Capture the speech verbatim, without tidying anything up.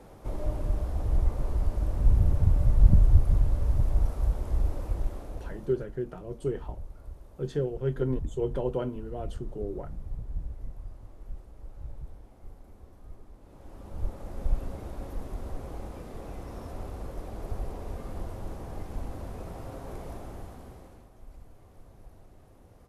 排队才可以打到最好，而且我会跟你说，高端你没办法出国玩。